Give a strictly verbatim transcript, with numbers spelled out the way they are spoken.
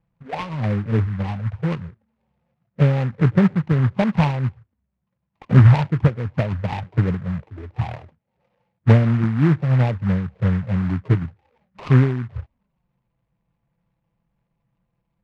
why is that important? And it's interesting, sometimes we have to take ourselves back to what it meant to be a child. When we use our imagination and we could create